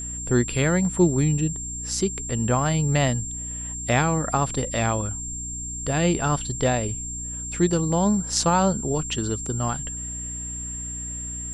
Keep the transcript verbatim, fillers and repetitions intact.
through caring for wounded, sick and dying men, hour after hour, day after day, through the long silent watches of the night.